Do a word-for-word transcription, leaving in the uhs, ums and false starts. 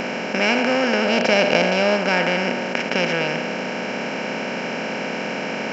Mango, Logitech and Neo Garden Catering.